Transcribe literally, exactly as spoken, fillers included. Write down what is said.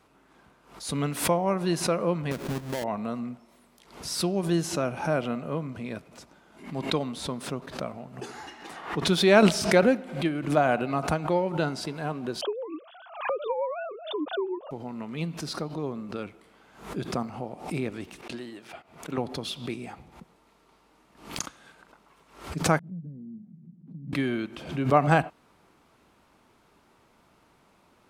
Som en far visar ömhet mot barnen, så visar Herren ömhet mot dem som fruktar honom. Och så älskade Gud världen att han gav den sin enda son på honom. Inte ska gå under utan ha evigt liv. Låt oss be. Vi tackar Gud, du barmhärtig.